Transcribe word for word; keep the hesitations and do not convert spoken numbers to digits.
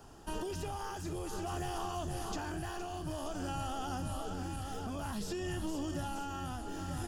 از گوشواره ها کردن و بردن وحشی بودن